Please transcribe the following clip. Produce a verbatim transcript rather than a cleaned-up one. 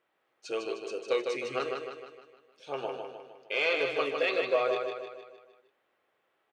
to, to thirteen hundred. Come on. And the funny thing about it,